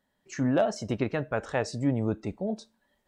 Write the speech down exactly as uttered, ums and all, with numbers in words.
Tu l'as, si tu es quelqu'un de pas très assidu au niveau de tes comptes,